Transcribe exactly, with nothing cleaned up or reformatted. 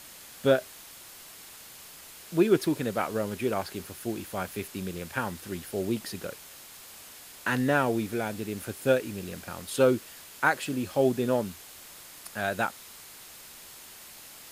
But we were talking about Real Madrid asking for forty-five, fifty million pounds three, four weeks ago. And now we've landed him for thirty million pounds. So actually holding on uh, that